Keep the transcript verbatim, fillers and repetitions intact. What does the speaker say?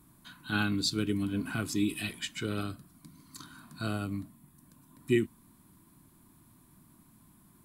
and the Ceridian one didn't have the extra um, view.